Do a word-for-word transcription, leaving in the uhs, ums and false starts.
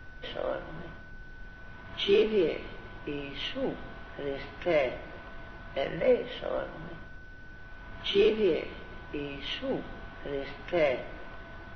Κύριε Ιησού Χριστέ ελέησον με. Κύριε Ιησού Χριστέ